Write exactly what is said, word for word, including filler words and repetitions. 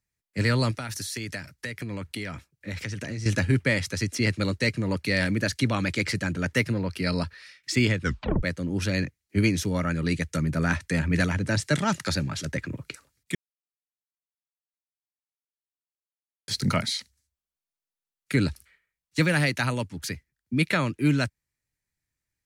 Eli ollaan päästy siitä teknologiaa, ehkä siltä ensin siltä hypeestä, sitten siihen, että meillä on teknologia ja mitäs kivaa me keksitään tällä teknologialla, siihen, että hypeet on usein hyvin suoraan jo liiketoiminta lähteä, mitä lähdetään sitten ratkaisemaan sillä teknologialla. Kanssa. Kyllä. Ja vielä hei tähän lopuksi. Mikä on yllät